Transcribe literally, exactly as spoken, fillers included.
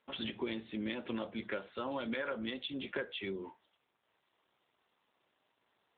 de conhecimento na aplicação é meramente indicativo.